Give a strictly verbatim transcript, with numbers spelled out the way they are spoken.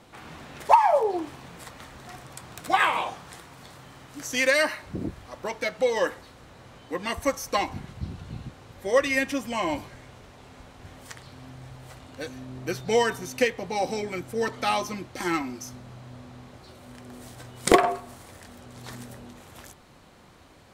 Woo! Wow! You see there? I broke that board with my foot stomp. forty inches long. This board is capable of holding four thousand pounds.